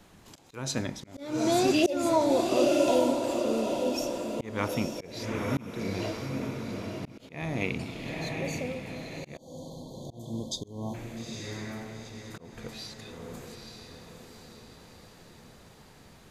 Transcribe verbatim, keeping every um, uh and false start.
Did I say next month? The middle of April. Yeah, but I think that's the one, doesn't it? Okay. Yeah. Gold Coast.